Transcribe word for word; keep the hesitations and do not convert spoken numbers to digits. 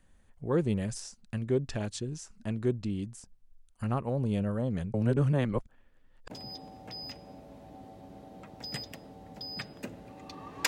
Worthiness, and good touches, and good deeds are not only in a raiment.